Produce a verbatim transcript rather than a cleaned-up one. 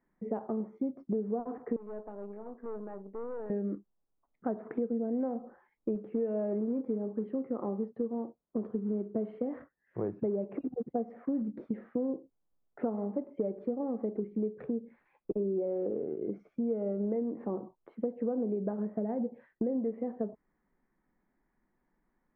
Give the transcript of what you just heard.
ça incite de voir que, euh, par exemple, McDo euh, a toutes les rues maintenant. Et que, euh, limite, j'ai l'impression qu'un restaurant, entre guillemets, pas cher, il ouais, n'y a que les fast-food qui font... Enfin, en fait, c'est attirant, en fait, aussi les prix. Et euh, si euh, même... Enfin, je sais pas si tu vois, mais les bars à salade, même de faire sa